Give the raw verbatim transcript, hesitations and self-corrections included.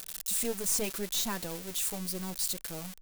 to feel the sacred shadow which forms an obstacle,